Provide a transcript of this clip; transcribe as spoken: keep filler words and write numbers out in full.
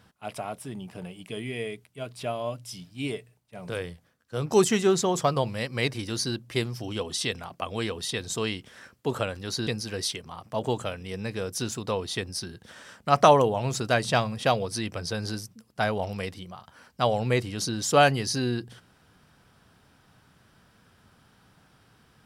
啊，杂志你可能一个月要交几页这样子。对，可能过去就是说传统媒媒体就是篇幅有限啊，版位有限，所以不可能就是限制的写嘛，包括可能连那个字数都有限制。那到了网络时代，像像我自己本身是待网络媒体嘛，那网络媒体就是虽然也是